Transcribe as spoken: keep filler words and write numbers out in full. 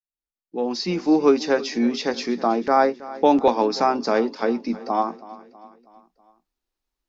黃師傅去赤柱赤柱大街幫個後生仔睇跌打